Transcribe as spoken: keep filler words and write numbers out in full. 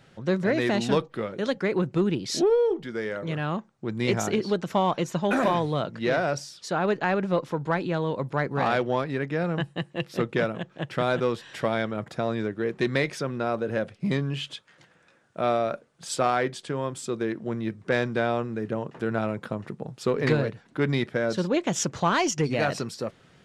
Well, they're very and they fashionable. Look good. They look great with booties. Woo, do they ever? You know, with knee highs. It, with the fall, it's the whole fall look. Yes. So I would I would vote for bright yellow or bright red. I want you to get them. So get them. Try those. Try them. I'm telling you, they're great. They make some now that have hinged uh, sides to them, so they when you bend down, they don't. They're not uncomfortable. So anyway, good, good knee pads. So we got supplies to get. You got some stuff.